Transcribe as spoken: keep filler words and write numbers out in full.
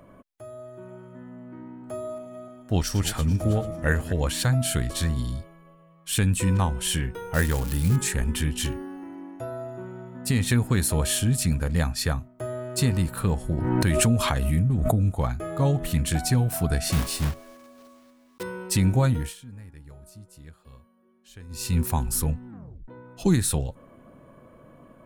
不出城郭而获山水之宜，身居闹市而有灵泉之志。健身会所实景的亮相，建立客户对中海云路公馆高品质交付的信心。景观与室内的有机结合，身心放松。会所